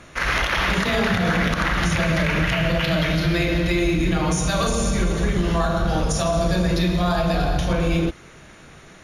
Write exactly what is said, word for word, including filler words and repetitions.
And they, they, you know, so that was, you know, pretty remarkable itself. But then they did buy that twenty-eight